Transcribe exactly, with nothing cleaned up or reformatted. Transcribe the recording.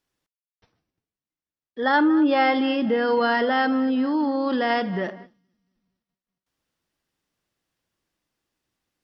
Lam yalid wa lam yulad.